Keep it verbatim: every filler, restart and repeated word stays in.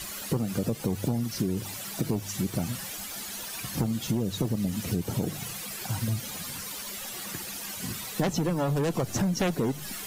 都能夠得到光照，得到指教。奉主耶穌嘅名祈禱，阿們。有一次咧，我去一個親戚屋企